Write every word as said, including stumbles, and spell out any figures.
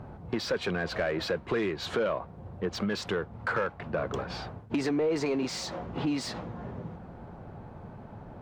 He's such a nice guy. He said, please, Phil, it's Mister Kirk Douglas. He's amazing, and he's... he's...